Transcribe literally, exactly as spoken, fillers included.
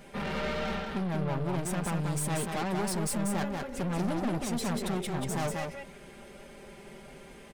英女王伊麗莎白二世九十一歲生日，成為英國歷史上最長壽